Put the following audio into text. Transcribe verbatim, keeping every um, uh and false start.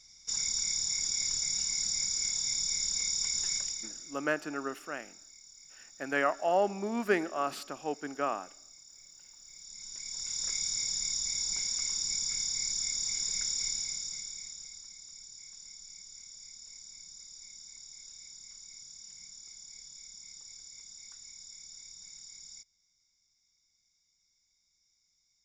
Lament and a refrain. And they are all moving us to hope in God.